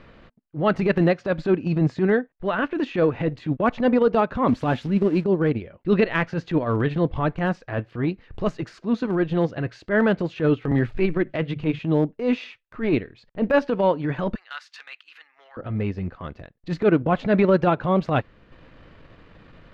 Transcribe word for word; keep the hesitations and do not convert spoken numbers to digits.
Want to get the next episode even sooner? Well, after the show, head to watchnebula.com slash Legal Eagle Radio. You'll get access to our original podcast ad-free, plus exclusive originals and experimental shows from your favorite educational-ish creators. And best of all, you're helping us to make even more amazing content. Just go to watchnebula.com slash